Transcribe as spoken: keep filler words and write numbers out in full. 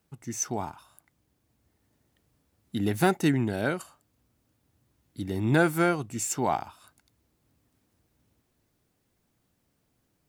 du soir. Il est vingt et une heures. Il est neuf heures du soir.